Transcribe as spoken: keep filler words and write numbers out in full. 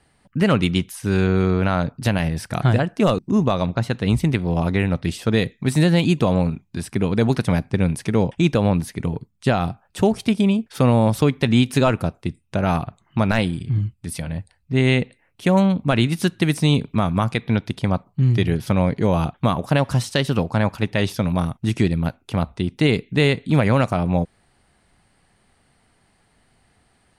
での利率な、じゃないですか。はい、で、あれっていうのは、ウーバーが昔やったインセンティブを上げるのと一緒で、別に全然いいとは思うんですけど、で、僕たちもやってるんですけど、いいと思うんですけど、じゃあ、長期的に、その、そういった利率があるかって言ったら、まあ、ないですよね。うん、で、基本、まあ利率って別に、まあマーケットによって決まってる、うん、その、要は、まあお金を貸したい人とお金を借りたい人の、まあ、需給でま決まっていて、で、今世の中はもう、